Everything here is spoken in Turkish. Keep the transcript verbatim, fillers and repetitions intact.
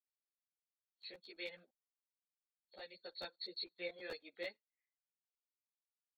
Çünkü benim panik atak tetikleniyor gibi.